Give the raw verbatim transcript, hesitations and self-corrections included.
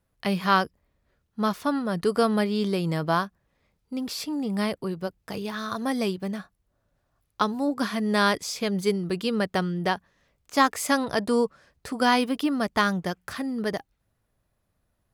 ꯑꯩꯍꯥꯛ ꯃꯐꯝ ꯑꯗꯨꯒ ꯃꯔꯤ ꯂꯩꯅꯕ ꯅꯤꯡꯁꯤꯡꯅꯤꯡꯉꯥꯏ ꯑꯣꯏꯕ ꯀꯌꯥ ꯑꯃ ꯂꯩꯕꯅ, ꯑꯃꯨꯛ ꯍꯟꯅ ꯁꯦꯝꯖꯤꯟꯕꯒꯤ ꯃꯇꯝꯗ ꯆꯥꯛꯁꯪ ꯑꯗꯨ ꯊꯨꯒꯥꯏꯕꯒꯤ ꯃꯇꯥꯡꯗ ꯈꯟꯕꯗ